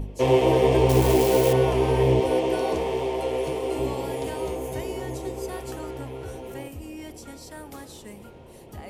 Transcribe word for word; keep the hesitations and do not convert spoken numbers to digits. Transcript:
飞越春夏秋冬，飞越千山万水，带